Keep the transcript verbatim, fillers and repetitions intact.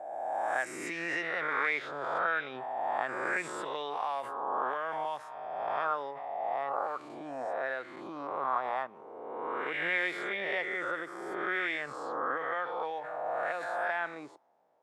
a seasoned immigration attorney and principal of Wermuth, Hell, and Ortiz L L P in Miami. With nearly three decades of experience, Roberto helps families